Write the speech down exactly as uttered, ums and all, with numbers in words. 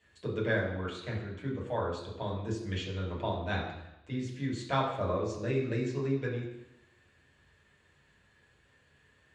So the band were scattered through the forest upon this mission and upon that. These few stout fellows lay lazily beneath